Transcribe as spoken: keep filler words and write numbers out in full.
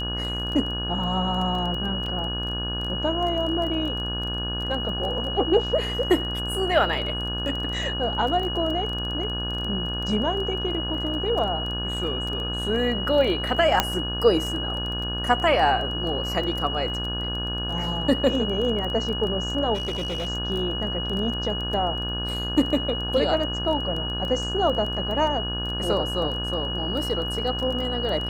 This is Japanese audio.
あー、なんかお互いあんまりなんかこう普通ではないねあまりこうねね、うん、自慢できることでは、そうそう、すごい片やすっごい素直、片やもう車に構えちゃって、あいいねいいね、私この素直ってことが好き、なんか気に入っちゃったこれから使おうかな、私素直だったから、そうそうそう、もうむしろ血が透明なぐらいピ